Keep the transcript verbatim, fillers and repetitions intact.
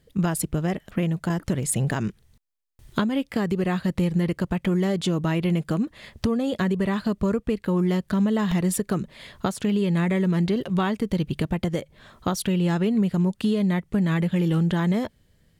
வாசிப்பவர் ரேணுகா துரைசிங்கம். அமெரிக்க அதிபராக தேர்ந்தெடுக்கப்பட்டுள்ள ஜோ பைடனுக்கும் துணை அதிபராக பொறுப்பேற்க உள்ள கமலா ஹாரிஸுக்கும் ஆஸ்திரேலிய நாடாளுமன்றில் வாழ்த்து தெரிவிக்கப்பட்டது. ஆஸ்திரேலியாவின் மிக முக்கிய நட்பு நாடுகளில் ஒன்றான